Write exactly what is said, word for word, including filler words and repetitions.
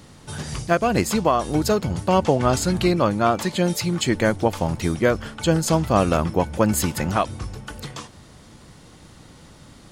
艾巴尼斯話，澳洲同巴布亞新幾內亞即將簽署嘅國防條約將深化兩國軍事整合。